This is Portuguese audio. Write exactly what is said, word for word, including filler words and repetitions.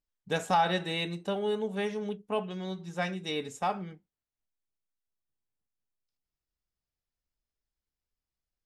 dessa área dele, então eu não vejo muito problema no design dele, sabe?